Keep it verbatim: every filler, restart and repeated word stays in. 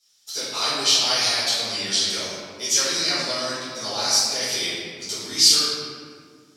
that I wish I had twenty years ago. It's everything I've learned in the last decade with the research